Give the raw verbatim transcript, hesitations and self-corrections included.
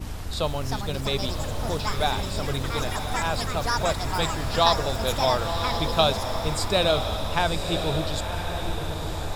someone who's going to maybe push back, somebody who's going to ask tough questions, make your job a little bit harder, because instead of having people who just